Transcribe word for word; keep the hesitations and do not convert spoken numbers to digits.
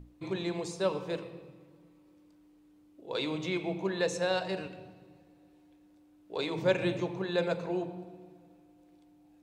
كل مستغفر ويجيب كل سائر ويفرج كل مكروب.